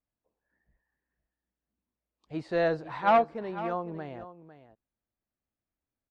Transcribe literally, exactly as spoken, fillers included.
He says, how can a young man